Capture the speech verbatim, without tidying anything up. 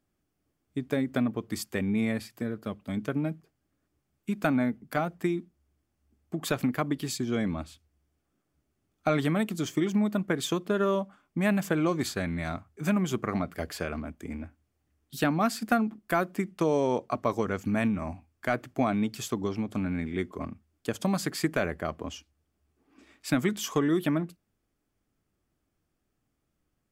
είτε ήταν από τις ταινίες, είτε ήταν από το ίντερνετ, ήταν κάτι που ξαφνικά μπήκε στη ζωή μας. Αλλά για μένα και τους φίλους μου ήταν περισσότερο μια νεφελώδης έννοια. Δεν νομίζω πραγματικά ξέραμε τι είναι. Για μας ήταν κάτι το απαγορευμένο, κάτι που ανήκει στον κόσμο των ενηλίκων. Και αυτό μας εξήταρε κάπως. Στην αυλή του σχολείου για μένα